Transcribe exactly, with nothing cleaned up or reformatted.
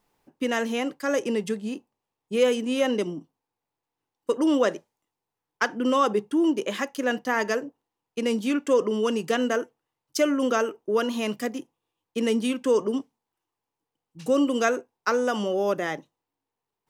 pinal hen kala ina jogi yiyande mum ko ɗum waɗi addunoɓe tumde e hakkilantagal ina jilto ɗum woni gandal cellungal won hen kadi ina jilto ɗum gondugal Allah mo wodani